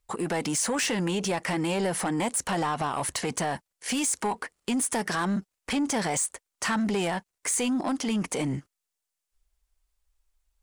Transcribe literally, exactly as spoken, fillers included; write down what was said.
über die Social-Media-Kanäle von Netzpalava auf Twitter, Facebook, Instagram, Pinterest, Tumblr, Xing und LinkedIn.